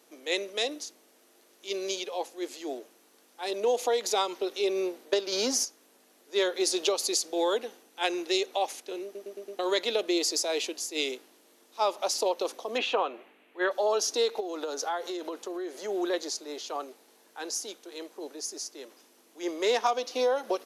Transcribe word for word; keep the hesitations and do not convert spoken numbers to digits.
amendment in need of review. I know, for example, in Belize, there is a justice board, and they often, on a regular basis, I should say, have a sort of commission where all stakeholders are able to review legislation and seek to improve the system. We may have it here, but